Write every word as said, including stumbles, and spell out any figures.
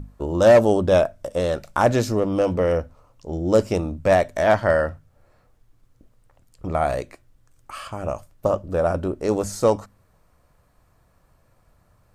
level that, and I just remember looking back at her like, how the fuck did I do? It was so